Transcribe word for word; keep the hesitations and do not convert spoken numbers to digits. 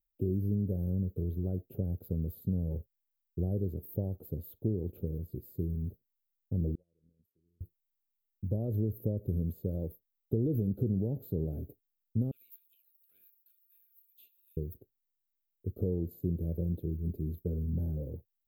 gazing down at those light tracks on the snow, light as a fox or squirrel trails he seemed, on the water. Bosworth thought to himself, the living couldn't walk so light, not even lived. The cold seemed to have entered into his very marrow,